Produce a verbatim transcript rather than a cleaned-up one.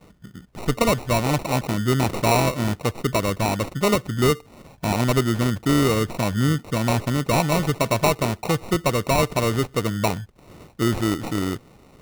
C'est quoi la différence entre un deux masters et un certifié par docteur? Parce que là, le public, euh, on avait des invités euh, qui sont venus, puis on a enseigné que ah, moi, j'ai fait affaire qu'un certifié par docteur, je travaille juste sur une banque. Et c'est, c'est,